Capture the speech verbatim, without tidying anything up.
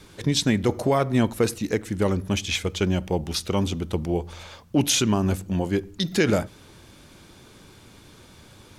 technicznej dokładnie o kwestii ekwiwalentności świadczenia po obu stron, żeby to było utrzymane w umowie i tyle.